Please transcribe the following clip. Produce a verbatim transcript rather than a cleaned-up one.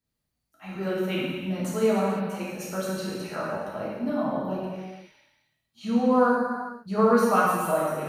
I really think mentally, "Oh, I'm gonna take this person to a terrible place." No, like your your response is likely